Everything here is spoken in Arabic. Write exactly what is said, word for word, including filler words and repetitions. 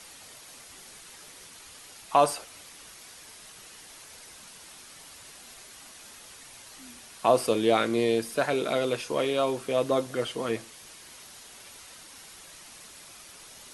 حصل. حصل، يعني الساحل أغلى شوية وفيها ضجة شوية.